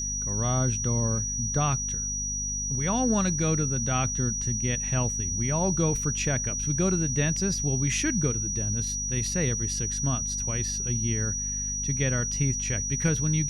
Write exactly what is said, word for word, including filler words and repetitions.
Garage door doctor. We all want to go to the doctor to get healthy. We all go for checkups. We go to the dentist. Well, we should go to the dentist, they say, every six months, twice a year, to get our teeth checked. Because when you